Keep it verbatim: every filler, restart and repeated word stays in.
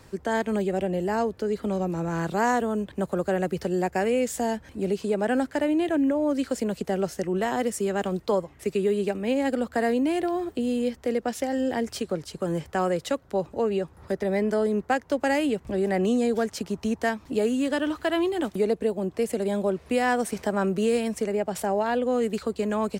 Nos llevaron el auto, dijo, nos amarraron, nos colocaron la pistola en la cabeza. Yo le dije, ¿llamaron a los carabineros? No, dijo, si nos quitaron los celulares, se llevaron todo. Así que yo llamé a los carabineros y este le pasé al, al chico, el chico en estado de shock, pues, obvio. Fue tremendo impacto para ellos. Había una niña igual chiquitita y ahí llegaron los carabineros. Yo le pregunté si lo habían golpeado, si estaban bien, si le había pasado algo y dijo que no, que